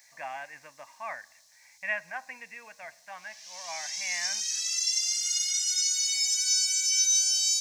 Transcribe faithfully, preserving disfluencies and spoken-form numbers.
God is of the heart. It has nothing to do with our stomachs or our hands